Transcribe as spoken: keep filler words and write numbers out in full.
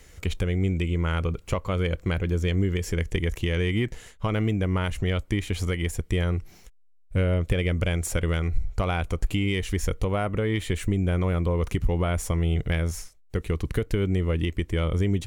és te még mindig imádod csak azért, mert hogy az ilyen művészileg téged kielégít, hanem minden más miatt is, és az egészet ilyen tényleg ilyen brandszerűen találtad ki, és viszed továbbra is, és minden olyan dolgot kipróbálsz, ami ez tök jól tud kötődni, vagy építi az image